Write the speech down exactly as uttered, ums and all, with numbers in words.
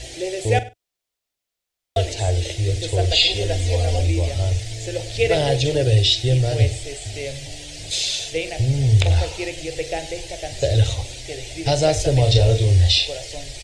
Les deseamos تلخی ترشی ماهی با هم معجون بهشتی منه. خیلی خوب. از اصل ماجرا دور نشی.